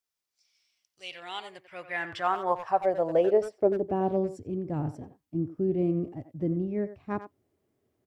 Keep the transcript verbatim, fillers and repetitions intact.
Later on in the program, John will cover the latest from the battles in Gaza, including the near cap